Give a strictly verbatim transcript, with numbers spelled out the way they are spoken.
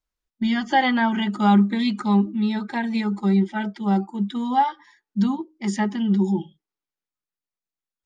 Bihotzaren aurreko aurpegiko miokardioko infartu akutua du esaten dugu.